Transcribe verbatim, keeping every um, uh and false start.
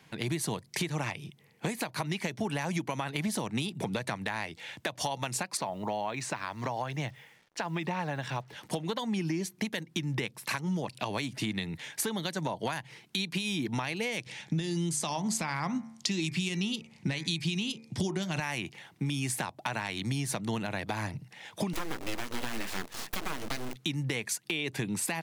เอพิโซดที่เท่าไหร่เฮ้ยศัพท์คำนี้เคยพูดแล้วอยู่ประมาณเอพิโซดนี้ผมได้จำได้แต่พอมันสักสองร้อย สามร้อยเนี่ยจำไม่ได้แล้วนะครับผมก็ต้องมีลิสต์ที่เป็นอินเด็กซ์ทั้งหมดเอาไว้อีกทีนึงซึ่งมันก็จะบอกว่า อี พี หมายเลขหนึ่ง สอง สามชื่อ อี พี อันนี้ใน อี พี นี้พูดเรื่องอะไรมีศัพท์อะไรมีสำนวนอะไรบ้างคุณทำแบบนี้ก็ได้นะครับก็แบ่งเป็นอินเด็กซ์ A ถึง Z